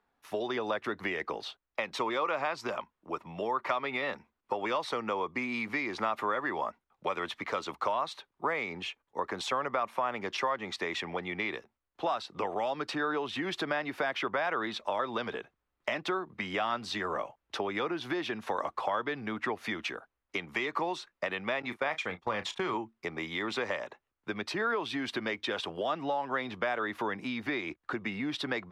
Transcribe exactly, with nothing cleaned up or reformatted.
fully electric vehicles. And Toyota has them, with more coming in. But we also know a B E V is not for everyone, whether it's because of cost, range, or concern about finding a charging station when you need it. Plus, the raw materials used to manufacture batteries are limited. Enter Beyond Zero, Toyota's vision for a carbon-neutral future. In vehicles and in manufacturing plants, too, in the years ahead. The materials used to make just one long-range battery for an E V could be used to make